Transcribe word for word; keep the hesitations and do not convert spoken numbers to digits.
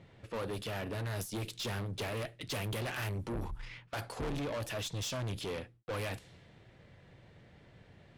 استفاده کردن از یک جنگل, جنگل انبوه و کلی آتش نشانی که باید